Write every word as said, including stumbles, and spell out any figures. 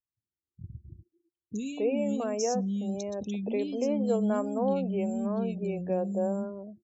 Ты, моя смерть, приблизил на многие-многие года.